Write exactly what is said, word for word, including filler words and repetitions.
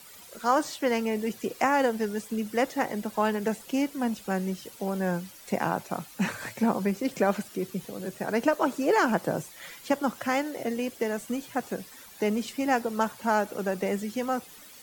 rausschlängeln durch die Erde und wir müssen die Blätter entrollen. Und das geht manchmal nicht ohne Theater, glaube ich. Ich glaube, es geht nicht ohne Theater. Ich glaube, auch jeder hat das. Ich habe noch keinen erlebt, der das nicht hatte, der nicht Fehler gemacht hat oder der sich immer